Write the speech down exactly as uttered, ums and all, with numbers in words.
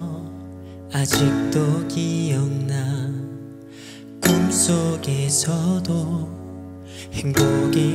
아직도 기억나. 꿈속에서도 행복이